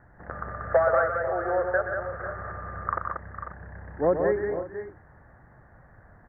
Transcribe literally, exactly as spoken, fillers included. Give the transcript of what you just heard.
Five eight, all yours, sir. Roger. Roger.